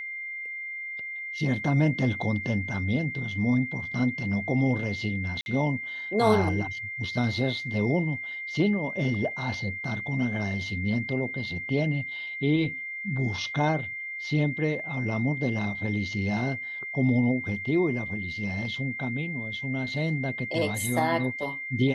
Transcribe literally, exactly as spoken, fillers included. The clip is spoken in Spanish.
Ciertamente el contentamiento es muy importante, no como resignación No, a no. las circunstancias de uno, sino el aceptar con agradecimiento lo que se tiene y buscar. Siempre hablamos de la felicidad como un objetivo y la felicidad es un camino, es una senda que te va llevando Exacto. día